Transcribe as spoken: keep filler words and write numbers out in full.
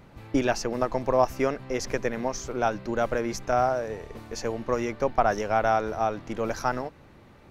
Y la segunda comprobación es que tenemos la altura prevista eh, según proyecto para llegar al, al tiro lejano.